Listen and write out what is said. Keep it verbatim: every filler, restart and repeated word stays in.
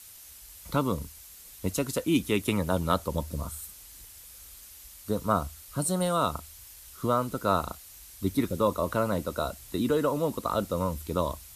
多分、めちゃくちゃいい経験になるなと思ってます。で、まあ、初めは、不安とか、できるかどうかわからないとかっていろいろ思うことあると思うんですけど、